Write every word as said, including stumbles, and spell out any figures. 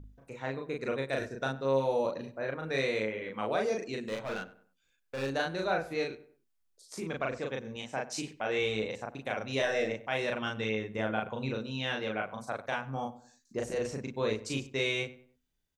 que es algo que creo que carece tanto el Spider-Man de Maguire y el de Holland. Pero el de Andrew Garfield sí me pareció que tenía esa chispa, de esa picardía de, de Spider-Man, de, de hablar con ironía, de hablar con sarcasmo, de hacer ese tipo de chiste.